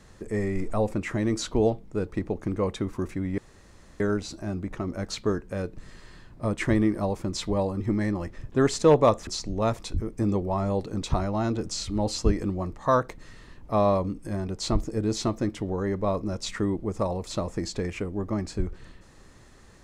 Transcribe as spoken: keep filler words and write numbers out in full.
a elephant training school that people can go to for a few years and become expert at uh, training elephants well and humanely. There are still about three left in the wild in Thailand. It's mostly in one park, um, and it's something. It is something to worry about, and that's true with all of Southeast Asia. We're going to